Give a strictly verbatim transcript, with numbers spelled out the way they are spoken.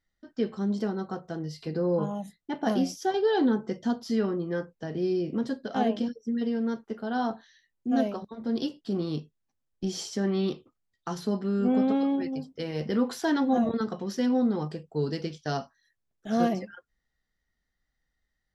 っていう感じではなかったんですけど、あやっぱ1はい。歳ぐらいになって立つようになったり、まあ、ちょっと歩きはい。始めるようになってから、なんかはい。本当に一気に一緒に遊うぶことが増えてーん。きて、で、ろくさいの方はい。もなんか母性本能が結構出てきた、そっちはい。